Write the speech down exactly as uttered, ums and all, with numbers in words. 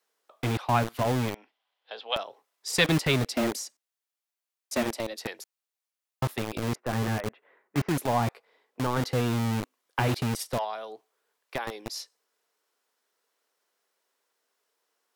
any high volume as well. seventeen attempts, seventeen attempts. Nothing in this day and age. This is like nineteen eighties style games.